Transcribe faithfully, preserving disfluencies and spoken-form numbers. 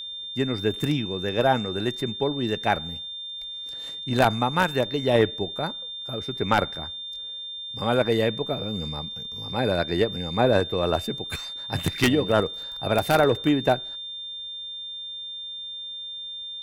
llenos de trigo, de grano, de leche en polvo y de carne. Y las mamás de aquella época, claro, eso te marca. Mamá de aquella época, mi mamá, mi mamá era de aquella, mi mamá era de todas las épocas, antes que yo, claro. Abrazar a los pibes y tal.